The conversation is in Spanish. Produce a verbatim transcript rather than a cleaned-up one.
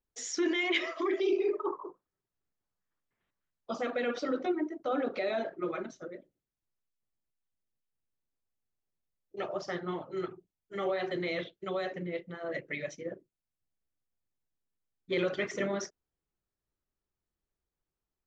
Es un aire frío. O sea, pero absolutamente todo lo que haga lo van a saber. No, o sea, no, no, no voy a tener, no voy a tener nada de privacidad. Y el otro extremo es,